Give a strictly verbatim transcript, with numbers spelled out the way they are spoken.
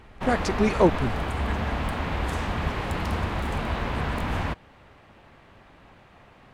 practically open.